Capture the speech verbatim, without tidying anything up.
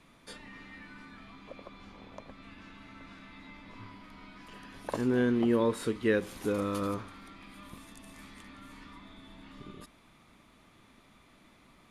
And then you also get uh,